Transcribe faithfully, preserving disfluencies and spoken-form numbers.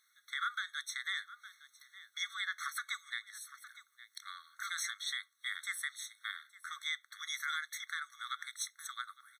대만 반도체는 미국에는 다섯 개 공장이 있어요. 다섯 개 공장이 있어요. 티에스엠씨, 예. 티에스엠씨. 예. 거기에 돈이 들어가는 투입하는 규모가 백십조가 넘어요.